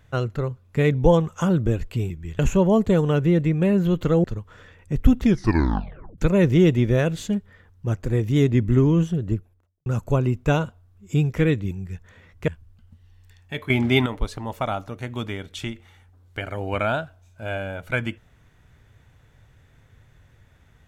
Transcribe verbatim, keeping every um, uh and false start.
altro che è il buon Alberchibile. A sua volta è una via di mezzo tra un altro e tutti e tre, tre vie diverse, ma tre vie di blues di una qualità incredibile. E quindi non possiamo far altro che goderci per ora eh, Freddie